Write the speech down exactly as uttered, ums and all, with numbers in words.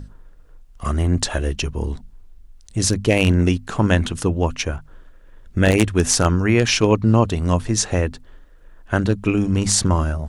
unintelligible, is again the comment of the watcher, made with some reassured nodding of his head and a gloomy smile.